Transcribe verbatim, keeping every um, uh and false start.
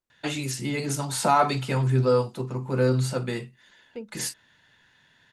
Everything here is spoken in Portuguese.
e eles não sabem que é um vilão, tô procurando saber. Sim.